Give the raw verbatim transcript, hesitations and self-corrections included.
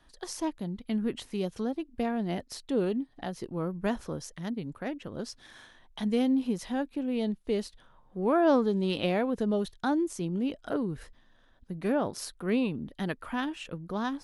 A second in which the athletic baronet stood, as it were, breathless and incredulous, and then his Herculean fist whirled in the air with a most unseemly oath. The girl screamed, and a crash of glass